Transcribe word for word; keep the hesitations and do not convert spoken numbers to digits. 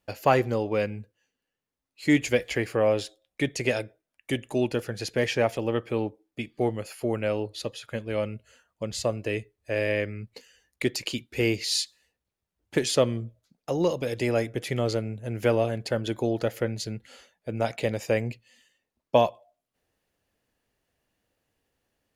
a five nil win. Huge victory for us. Good to get a good goal difference, especially after Liverpool beat Bournemouth four nil subsequently on, on Sunday. Um, good to keep pace. Put some a little bit of daylight between us and, and Villa in terms of goal difference and, and that kind of thing. But